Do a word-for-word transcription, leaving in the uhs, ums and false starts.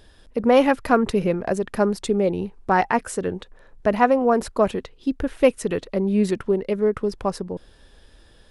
It may have come to him, as it comes to many, by accident, but having once got it, he perfected it and used it whenever it was possible.